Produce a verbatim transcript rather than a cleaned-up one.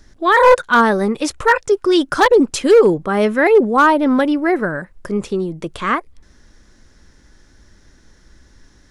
Wild Island is practically cut in two by a very wide and muddy river, continued the cat.